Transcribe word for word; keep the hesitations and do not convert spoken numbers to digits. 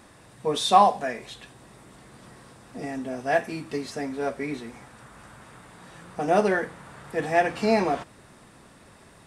was salt-based, and uh, that eat these things up easy. Another, it had a cam up.